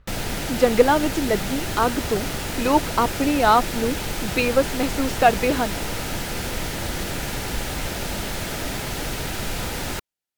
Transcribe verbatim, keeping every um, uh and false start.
ਜੰਗਲਾਂ ਵਿੱਚ ਲੱਗੀ ਅੱਗ ਤੋਂ ਲੋਕ ਆਪਣੇ ਆਪ ਨੂੰ ਬੇਵੱਸ ਮਹਿਸੂਸ ਕਰਦੇ ਹਨ।